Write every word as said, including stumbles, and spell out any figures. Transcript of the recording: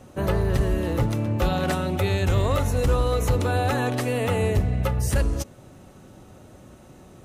करांगे रोज रोज बैठ के सच